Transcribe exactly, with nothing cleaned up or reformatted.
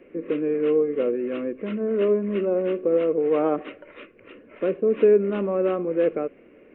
Tenerlo y gavillón y tenerlo en mi lado para jugar. Para eso te enamoramos de casa.